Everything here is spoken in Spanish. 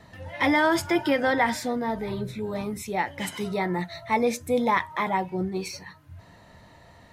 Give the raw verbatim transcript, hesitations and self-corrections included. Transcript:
Al oeste quedó la zona de influencia castellana, al este la aragonesa.